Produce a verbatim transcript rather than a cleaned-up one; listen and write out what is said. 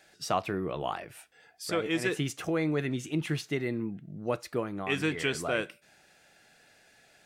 Satoru alive. So right? is and it he's toying with him? He's interested in what's going on. Is it here. just like, that